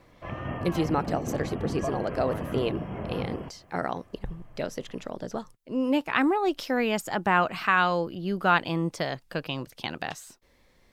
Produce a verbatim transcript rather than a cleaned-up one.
infused mocktails that are super seasonal that go with the theme and are all, you know, dosage controlled as well. Nick, I'm really curious about how you got into cooking with cannabis.